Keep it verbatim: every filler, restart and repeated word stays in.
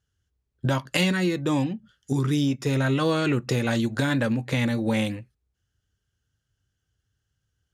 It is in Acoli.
dok en aye dong ori telo aloyo lutelo Uganda mukene weng.